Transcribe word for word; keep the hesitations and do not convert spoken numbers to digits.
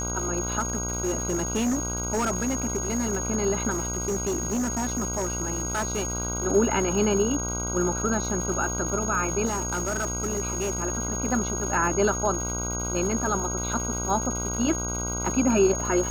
اما يتحط في مكانه، هو ربنا كاتب لنا المكان اللي احنا محطوطين فيه، دي ما فيهاش نقاش. ما ينفعش نقول انا هنا ليه، والمفروض عشان تبقى التجربه عادله اجرب كل الحاجات. على فكره كده مش هتبقى عادله خالص، لان انت لما تتحط في مواقف كتير اكيد هي